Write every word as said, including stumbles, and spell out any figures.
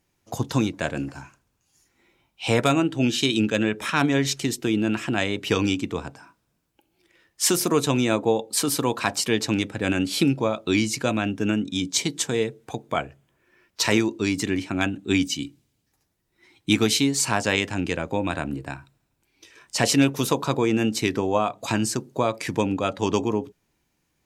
고통이 따른다. 해방은 동시에 인간을 파멸시킬 수도 있는 하나의 병이기도 하다. 스스로 정의하고 스스로 가치를 정립하려는 힘과 의지가 만드는 이 최초의 폭발, 자유의지를 향한 의지. 이것이 사자의 단계라고 말합니다. 자신을 구속하고 있는 제도와 관습과 규범과 도덕으로